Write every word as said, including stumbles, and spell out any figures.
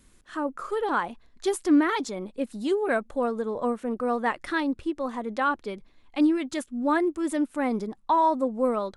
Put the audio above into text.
How could I? Just imagine if you were a poor little orphan girl that kind people had adopted, and you were just one bosom friend in all the world.